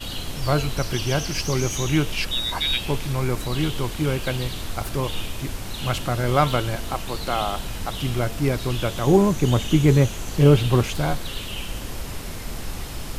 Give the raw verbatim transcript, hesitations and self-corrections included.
βάζουν τα παιδιά τους στο λεωφορείο της κόκκινο λεωφορείο, το οποίο έκανε αυτό, μας παρελάμβανε από, τα, από την πλατεία των Ταταούρων και μας πήγαινε έως μπροστά